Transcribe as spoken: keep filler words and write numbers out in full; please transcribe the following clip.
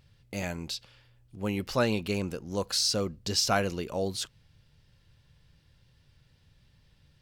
And when you're playing a game that looks so decidedly old school,